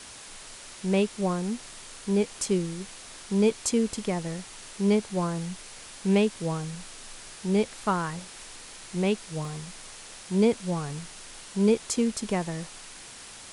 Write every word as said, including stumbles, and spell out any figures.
Make one, knit two, knit two together, knit one, make one, knit five, make one, knit one, knit two together,